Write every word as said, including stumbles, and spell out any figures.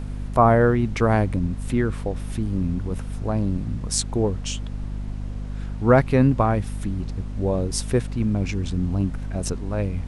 Fiery dragon, fearful fiend, with flame was scorched. Reckoned by feet, it was fifty measures in length as it lay.